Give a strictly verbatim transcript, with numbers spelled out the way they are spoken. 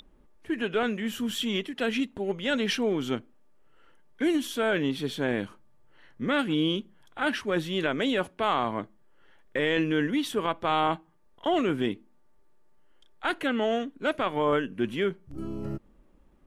Tu te donnes du souci et tu t'agites pour bien des choses. Une seule nécessaire. Marie a choisi la meilleure part. Elle ne lui sera pas enlevée. Acclamons la parole de Dieu.